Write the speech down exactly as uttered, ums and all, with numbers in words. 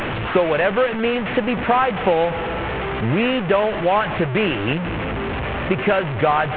So whatever it means to be prideful, we don't want to be, because God